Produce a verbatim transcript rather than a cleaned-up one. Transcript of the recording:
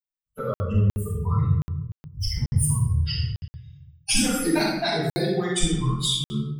uh, doing it for the money. It's kind of fun, actually. If they wait two months,